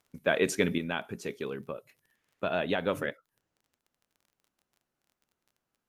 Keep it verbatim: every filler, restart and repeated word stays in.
that it's going to be in that particular book. But uh, yeah, go for it.